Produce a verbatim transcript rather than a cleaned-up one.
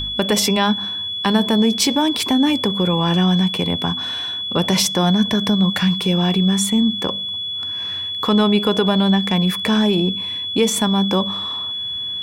私があなたの一番汚いところを洗わなければ、私とあなたとの関係はありませんと。この御言葉の中に深いイエス様と